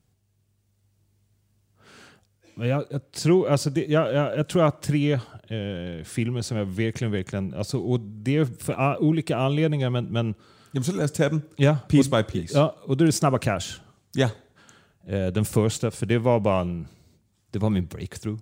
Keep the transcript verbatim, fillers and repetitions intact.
Men jag, jag tror alltså det, jag, jag, jag tror att tre eh, filmer som jag verkligen verkligen alltså, och det är för a, olika anledningar men men jamen, så lad os tage dem ja, piece och, by piece. Ja, och då är det Snabba Cash. Ja. Eh, den första för det var bara en, det var min breakthrough.